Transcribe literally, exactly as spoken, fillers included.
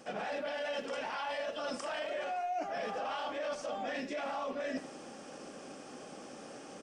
بهالبلد والحايط نصير، التراب يصب من جهة ومن